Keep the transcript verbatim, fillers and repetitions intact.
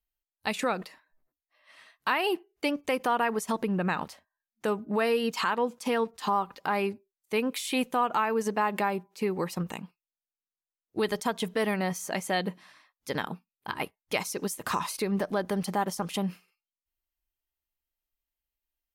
I shrugged. I think they thought I was helping them out. The way Tattletale talked, I think she thought I was a bad guy too or something. With a touch of bitterness, I said, Dunno, I guess it was the costume that led them to that assumption.